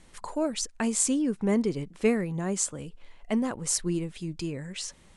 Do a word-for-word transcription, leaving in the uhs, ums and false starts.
Of course, I see you've mended it very nicely, and that was sweet of you, dears.